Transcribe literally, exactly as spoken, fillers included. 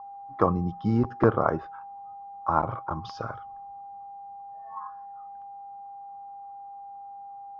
ddigon i ni gyd gyrraedd ar amser.